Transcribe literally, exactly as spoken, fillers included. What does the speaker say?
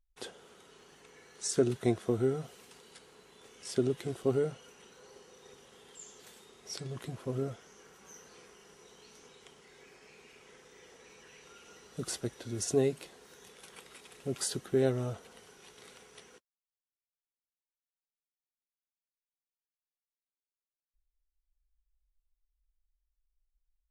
Still looking for her. Still looking for her. Still looking for her. Looks back to the snake. Looks to Quera.